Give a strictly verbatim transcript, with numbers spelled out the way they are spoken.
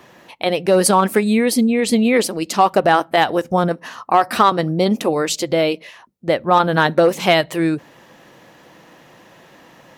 And it goes on for years and years and years. And we talk about that with one of our common mentors today that Ron and I both had through